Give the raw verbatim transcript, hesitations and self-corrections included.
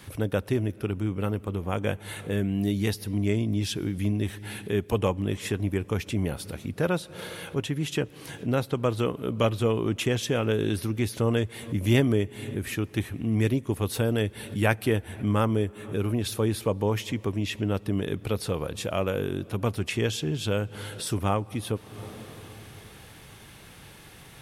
negatywnych, które były brane pod uwagę, jest mniej niż w innych podobnych średniej wielkości miastach. I teraz oczywiście nas to bardzo, bardzo cieszy, ale z drugiej strony wiemy wśród tych mierników oceny, jakie mamy również swoje słabości i powinniśmy nad tym pracować. Ale to bardzo cieszy, że Suwałki są